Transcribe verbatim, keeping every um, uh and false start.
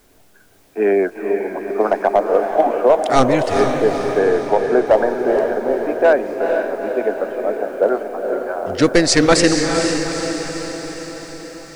Eh, como si fuera una escapatoria del curso, ah, es este, completamente hermética y permite que el personal sanitario se mantenga. Yo pensé más en un...